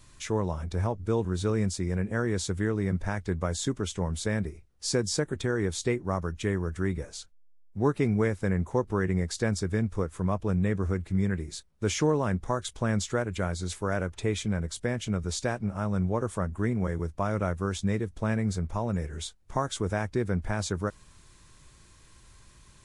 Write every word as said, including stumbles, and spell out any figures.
shoreline to help build resiliency in an area severely impacted by Superstorm Sandy, said Secretary of State Robert J. Rodriguez. Working with and incorporating extensive input from upland neighborhood communities, the Shoreline Parks Plan strategizes for adaptation and expansion of the Staten Island waterfront greenway with biodiverse native plantings and pollinators, parks with active and passive rec-